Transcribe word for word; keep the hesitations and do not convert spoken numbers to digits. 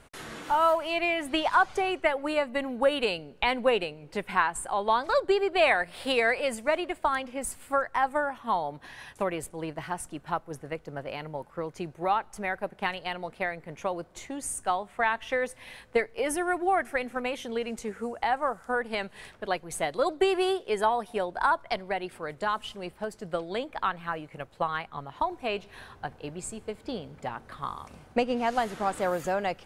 Oh, it is the update that we have been waiting and waiting to pass along. Little baby bear here is ready to find his forever home. Authorities believe the husky pup was the victim of animal cruelty, brought to Maricopa County Animal Care and Control with two skull fractures. There is a reward for information leading to whoever hurt him. But like we said, little baby is all healed up and ready for adoption. We've posted the link on how you can apply on the homepage of A B C fifteen dot com. Making headlines across Arizona.